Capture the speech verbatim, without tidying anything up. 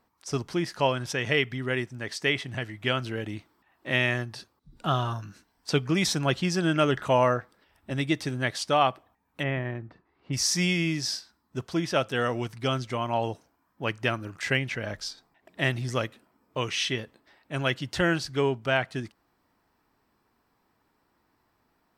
So the police call in and say, hey, be ready at the next station. Have your guns ready. And um, so Gleason, like he's in another car and they get to the next stop and he sees the police out there with guns drawn all like down the train tracks. And he's like, oh shit. And like he turns to go back to the